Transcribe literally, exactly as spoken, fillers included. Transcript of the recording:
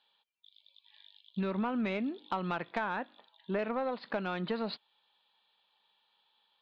Normalment, al mercat, l'herba dels canonges es